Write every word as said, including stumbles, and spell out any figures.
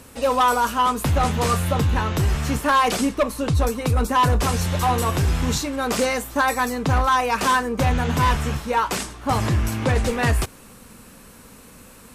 while I hamster for some time 시사의 뒤통수쳐 이건 다른 방식의 언어 구십 년대 스타일과는 달라야 하는데 난 하지야 huh, spread the mess